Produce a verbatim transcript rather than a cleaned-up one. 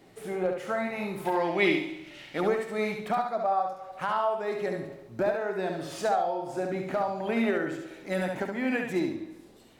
through the training for a week in which we talk about how they can better themselves and become leaders in a community.